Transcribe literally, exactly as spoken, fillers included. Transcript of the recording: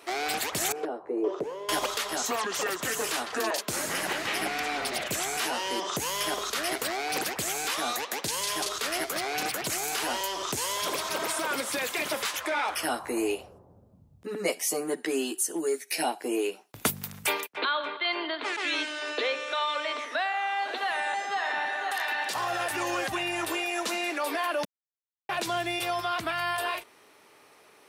Copy. Simon says, get the fuck up. Copy. Simon says, get the fuck up. Copy. Mixing the beats with Copy. Out in the street, they call it murder. All I do is win, win, win, no matter what. Got money on my mind like